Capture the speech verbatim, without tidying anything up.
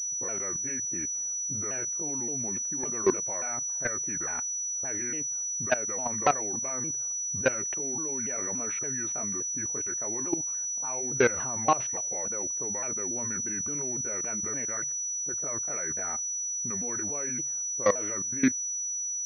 وغزيكي د ټولو ملکي وګړو لپاره حیاتي ده. هغې د دوامداره اوربند د ټولو یرغمل شویو سمدستي خوشي کولو او د حماس لخوا د اکتوبر د اوومې بریدونو د غندنې غږ تکرار کړی ده. نوموړي وایي په غزې